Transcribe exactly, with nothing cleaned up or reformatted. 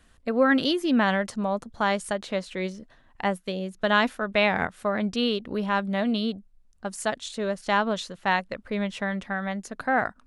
It were an easy matter to multiply such histories as these, but I forbear, for indeed we have no need of such to establish the fact that premature interments occur.